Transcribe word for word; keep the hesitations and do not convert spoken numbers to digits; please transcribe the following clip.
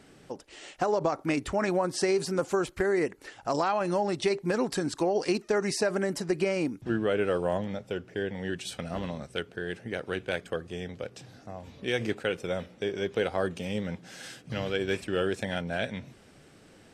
Hellebuck made twenty-one saves in the first period, allowing only Jake Middleton's goal eight thirty-seven into the game. We righted our wrong in that third period, and we were just phenomenal in that third period. We got right back to our game, but um, you got to give credit to them. They, they played a hard game, and you know they, they threw everything on net. And